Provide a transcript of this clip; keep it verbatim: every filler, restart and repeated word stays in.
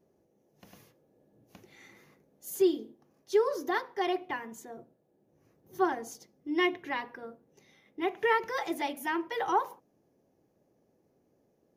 C. Choose the correct answer. First, nutcracker. Nutcracker is an example of